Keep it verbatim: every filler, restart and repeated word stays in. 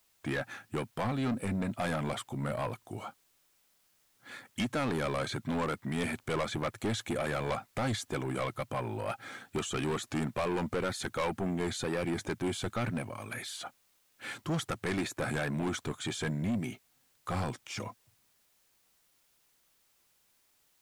jo paljon ennen ajanlaskumme alkua. Italialaiset nuoret miehet pelasivat keskiajalla taistelujalkapalloa, jossa juostiin pallon perässä kaupungeissa järjestetyissä karnevaaleissa. Tuosta pelistä jäi muistoksi sen nimi, calcio.